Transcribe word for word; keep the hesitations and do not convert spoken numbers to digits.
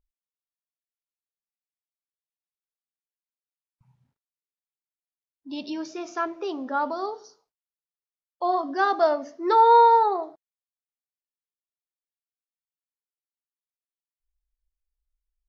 Did you say something, Gobbles? Oh, Gobbles, no!